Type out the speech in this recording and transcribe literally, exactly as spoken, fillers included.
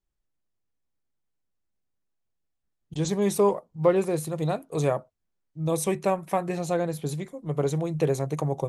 Yo sí me he visto varios de Destino Final, o sea, no soy tan fan de esa saga en específico, me parece muy interesante como